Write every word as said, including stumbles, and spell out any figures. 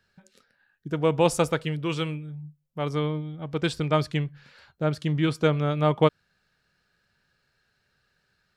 I to była bossa z takim dużym, bardzo apetycznym damskim, damskim biustem na, na okładce.